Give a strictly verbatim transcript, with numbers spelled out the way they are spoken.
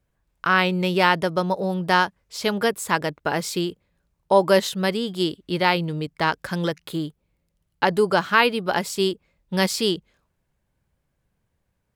ꯑꯥꯏꯟꯅ ꯌꯥꯗꯕ ꯃꯑꯣꯡꯗ ꯁꯦꯝꯒꯠ ꯁꯥꯒꯠꯄ ꯑꯁꯤ ꯑꯣꯒꯁꯠ ꯃꯔꯤꯒꯤ ꯏꯔꯥꯏ ꯅꯨꯃꯤꯠꯇ ꯈꯪꯂꯛꯈꯤ, ꯑꯗꯨꯒ ꯍꯥꯏꯔꯤꯕ ꯑꯁꯤ ꯉꯁꯤ